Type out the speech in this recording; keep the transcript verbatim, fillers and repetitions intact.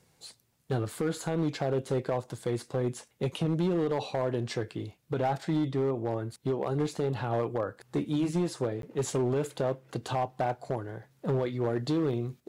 Now, the first time you try to take off the faceplates, it can be a little hard and tricky, but after you do it once, you'll understand how it works. The easiest way is to lift up the top back corner, and what you are doing